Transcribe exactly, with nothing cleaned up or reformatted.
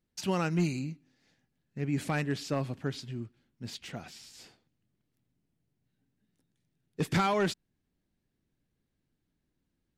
Last one on me, maybe you find yourself a person who mistrusts. If power is